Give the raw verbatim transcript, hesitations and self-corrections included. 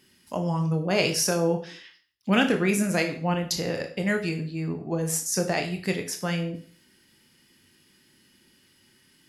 along the way. So one of the reasons I wanted to interview you was so that you could explain